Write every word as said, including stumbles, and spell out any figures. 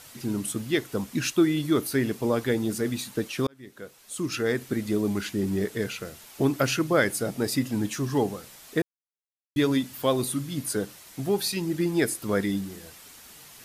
субъектом и что ее целеполагание зависит от человека, сужает пределы мышления Эша. Он ошибается относительно чужого. Этот белый фаллос-убийца вовсе не венец творения.